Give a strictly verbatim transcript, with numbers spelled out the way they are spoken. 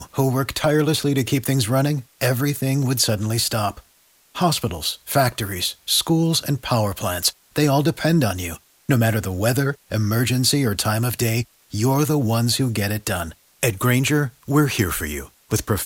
who work tirelessly to keep things running, everything would suddenly stop. Hospitals, factories, schools, and power plants, they all depend on you. No matter the weather, emergency, or time of day, you're the ones who get it done. At Grainger, we're here for you with professional